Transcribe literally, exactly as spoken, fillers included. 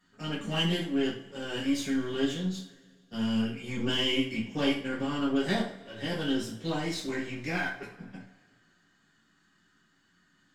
unacquainted with uh, Eastern religions, uh, you may equate nirvana with heaven. But heaven is a place where you got